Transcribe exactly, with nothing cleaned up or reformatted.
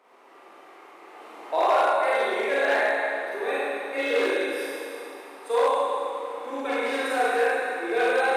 or a legal act through an illegal means. So two conditions are there. Either the